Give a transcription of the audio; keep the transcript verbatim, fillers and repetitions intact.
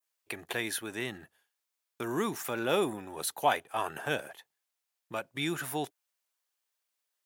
taken place within. The roof alone was quite unhurt, but beautiful